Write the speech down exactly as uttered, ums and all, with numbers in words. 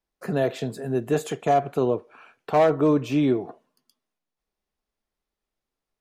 connections in the district capital of Targu Jiu.